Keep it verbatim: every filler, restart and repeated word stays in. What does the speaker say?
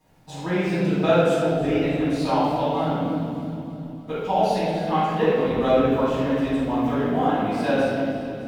reason to boast will be in himself alone. But Paul seems to contradict what he wrote in First Corinthians one thirty-one. He says,